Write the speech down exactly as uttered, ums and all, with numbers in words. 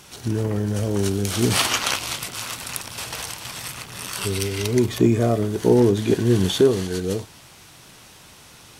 Nowhere in the hole is here. So we can see how the oil is getting in the cylinder though.